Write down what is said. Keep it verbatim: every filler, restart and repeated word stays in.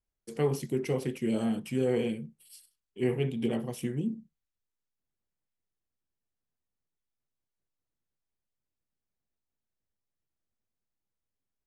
J'espère aussi que toi aussi, tu as, tu es heureux de, de l'avoir suivi.